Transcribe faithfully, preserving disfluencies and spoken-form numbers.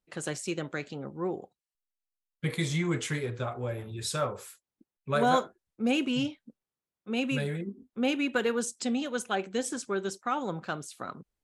because I see them breaking a rule. Because you were treated that way yourself. Like well, that? maybe, maybe, maybe, maybe, but it was, to me, it was like, this is where this problem comes from.